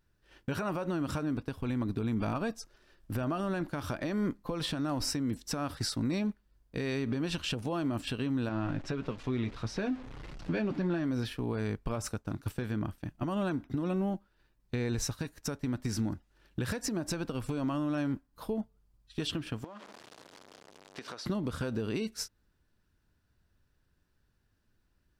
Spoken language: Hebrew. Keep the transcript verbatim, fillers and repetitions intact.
ולכן עבדנו עם אחד מבתי חולים הגדולים בארץ, ואמרנו להם ככה, הם כל שנה עושים מבצע חיסונים, במשך שבוע הם מאפשרים לצוות הרפואי להתחסן, והם נותנים להם איזשהו פרס קטן, קפה ומאפה. אמרנו להם, תנו לנו לשחק קצת עם התזמון. לחצי מהצוות הרפואי אמרנו להם, קחו, יש לכם שבוע, תתחסנו בחדר X,